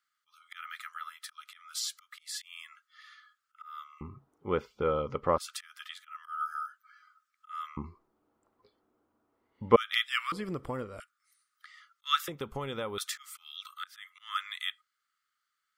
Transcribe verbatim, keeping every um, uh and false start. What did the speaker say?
We got to make him really into like give him this spooky scene um, with the the prostitute that he's going to murder her. Um, but it, it wasn't even the point of that. Well, I think the point of that was twofold. I think one, it